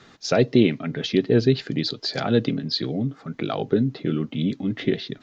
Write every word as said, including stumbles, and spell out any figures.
Seitdem engagiert er sich für die soziale Dimension von Glauben, Theologie und Kirche.